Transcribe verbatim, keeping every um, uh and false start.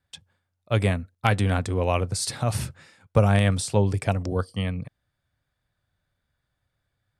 Again, I do not do a lot of this stuff, but I am slowly kind of working in